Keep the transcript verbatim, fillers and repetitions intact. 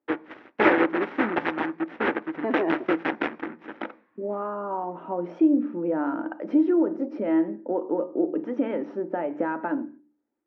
哇，好幸福呀！其实我之前，我我我我之前也是在家办